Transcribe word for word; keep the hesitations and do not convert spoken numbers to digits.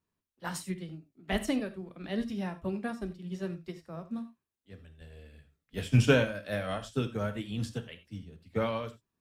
Lars Hütting, hvad tænker du om alle de her punkter, som de ligesom disker op med? Jamen, øh, jeg synes, at Ørsted gør det eneste rigtige, og de gør også